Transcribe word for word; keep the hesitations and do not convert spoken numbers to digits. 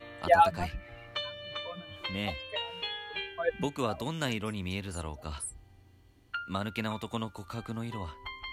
暖かい。ねえ、僕はどんな色に見えるだろうか。間抜けな男の告白の色は